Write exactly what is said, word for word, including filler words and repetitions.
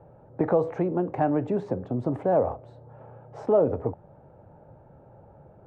because treatment can reduce symptoms and flare-ups, slow the progression.